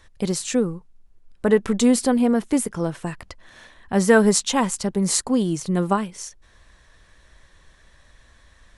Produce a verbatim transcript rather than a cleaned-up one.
it is true, but it produced on him a physical effect, as though his chest had been squeezed in a vice.